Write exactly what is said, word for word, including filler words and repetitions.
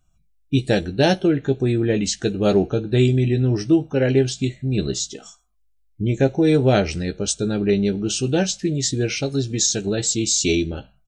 и тогда только появлялись ко двору, когда имели нужду в королевских милостях. Никакое важное постановление в государстве не совершалось без согласия сейма,